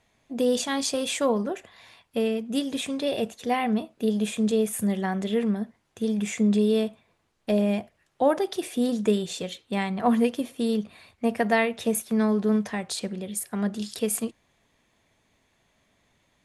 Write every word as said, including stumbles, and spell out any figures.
Değişen şey şu olur. E, dil düşünceyi etkiler mi? Dil düşünceyi sınırlandırır mı? Dil düşünceyi e, oradaki fiil değişir. Yani oradaki fiil ne kadar keskin olduğunu tartışabiliriz. Ama dil kesin